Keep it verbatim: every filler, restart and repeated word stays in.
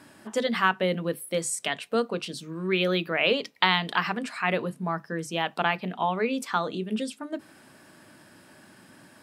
That didn't happen with this sketchbook, which is really great. And I haven't tried it with markers yet, but I can already tell even just from the